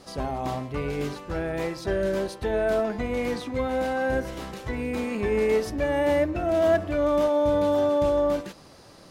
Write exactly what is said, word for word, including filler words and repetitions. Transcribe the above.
Sound his praises, tell his worth, be his name adored.